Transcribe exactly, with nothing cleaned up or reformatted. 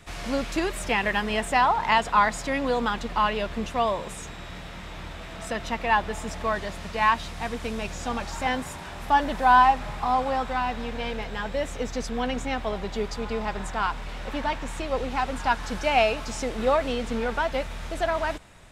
Bluetooth standard on the S L, as are steering wheel mounted audio controls. So check it out, this is gorgeous. The dash, everything makes so much sense. Fun to drive, all-wheel drive, you name it. Now this is just one example of the Jukes we do have in stock. If you'd like to see what we have in stock today to suit your needs and your budget, visit our website.